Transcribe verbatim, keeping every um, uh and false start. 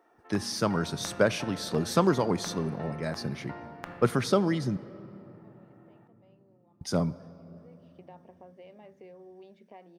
This summer is especially slow. Summer's always slow in the oil and gas industry, but for some reason, it's um. Que dá para fazer, mas eu indicaria